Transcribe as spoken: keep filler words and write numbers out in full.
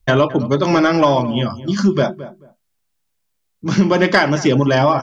แล้วผมก็ต้องมานั่งรออย่างนี้เหรอนี่คือแบบบรรยากาศมันเสียหมดแล้วอ่ะ